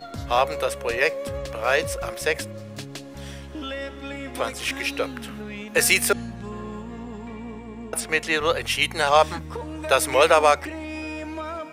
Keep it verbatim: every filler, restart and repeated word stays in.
haben das Projekt bereits am sechsten zwanzig gestoppt. Es sieht so aus, dass Mitglieder entschieden haben, dass Moldau